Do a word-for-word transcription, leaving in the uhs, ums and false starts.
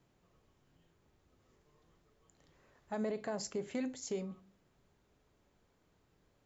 американский фильм семь